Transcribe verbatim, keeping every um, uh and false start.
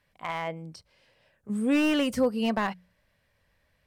and really talking about